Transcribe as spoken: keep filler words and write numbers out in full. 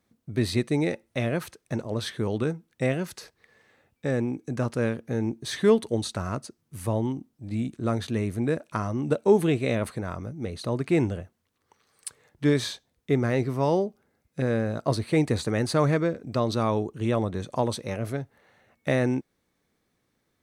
bezittingen erft en alle schulden erft. En dat er een schuld ontstaat van die langstlevende aan de overige erfgenamen, meestal de kinderen. Dus in mijn geval, uh, als ik geen testament zou hebben, dan zou Rianne dus alles erven. En